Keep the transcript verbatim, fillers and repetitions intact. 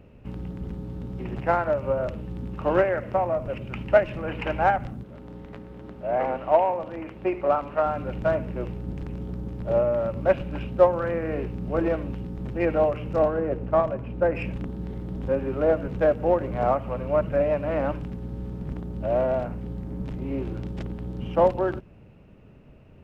He's a kind of a career fellow that's a specialist in Africa. And all of these people I'm trying to think of, uh, Mister Story, William Theodore Story at College Station, says he lived at their boarding house when he went to A and M. Uh, he's sobered